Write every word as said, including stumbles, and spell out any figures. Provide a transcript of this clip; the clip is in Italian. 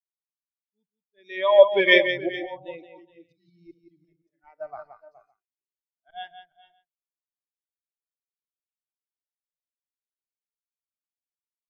tutte le opere buone che Dio metterà davanti.